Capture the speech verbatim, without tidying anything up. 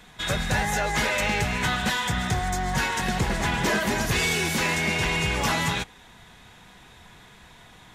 but that's okay.